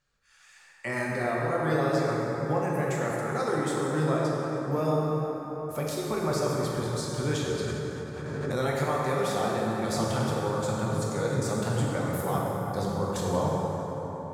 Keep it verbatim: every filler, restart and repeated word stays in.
And uh, what I realized, you know, one adventure after another, you sort of realize, well, if I keep putting myself in these positions, and then I come out the other side, and you know, sometimes it works, sometimes it's good, and sometimes you belly flop, it doesn't work so well.